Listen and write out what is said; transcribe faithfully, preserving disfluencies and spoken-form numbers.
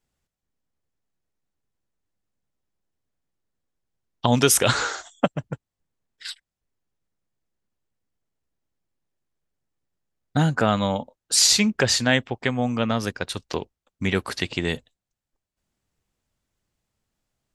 あ、本当ですか？なんかあの、進化しないポケモンがなぜかちょっと魅力的で。